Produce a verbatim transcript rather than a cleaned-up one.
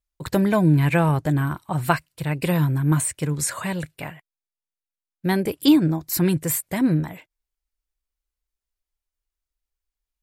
och de långa raderna av vackra gröna maskrosskälkar. Men det är något som inte stämmer.